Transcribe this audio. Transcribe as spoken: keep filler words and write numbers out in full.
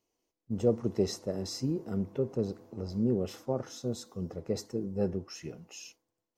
Jo proteste ací amb totes les meues forces contra aquestes deduccions.